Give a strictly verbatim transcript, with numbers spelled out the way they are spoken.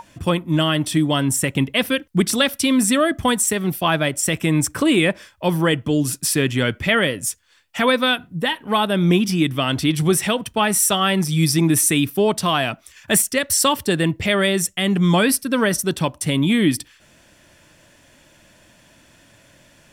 zero point nine two one second effort, which left him zero point seven five eight seconds clear of Red Bull's Sergio Perez. However, that rather meaty advantage was helped by Sainz using the C four tyre, a step softer than Perez and most of the rest of the top ten used.